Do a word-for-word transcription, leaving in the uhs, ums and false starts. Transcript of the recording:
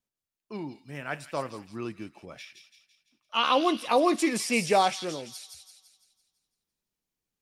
Ooh, man, I just thought of a really good question. I, I want I want you to see Josh Reynolds.